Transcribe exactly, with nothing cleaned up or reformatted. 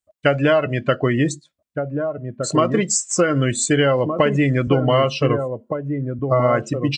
А для армии такой есть? А для армии такой Смотрите есть? сцену из сериала Смотрите «Падение дома Ашеров». А, типичный